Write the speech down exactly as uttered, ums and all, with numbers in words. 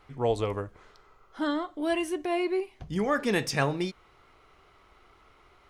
rolls over. Huh? What is it, baby? You weren't gonna tell me?